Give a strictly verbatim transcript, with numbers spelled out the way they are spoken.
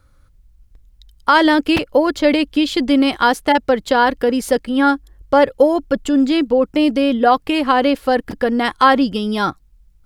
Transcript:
हालां के ओह् छड़े किश दिनें आस्तै प्रचार करी सकियां, पर ओह् पचुंजें वोटें दे लौह्‌के हारे फर्क कन्नै हारी गेइयां।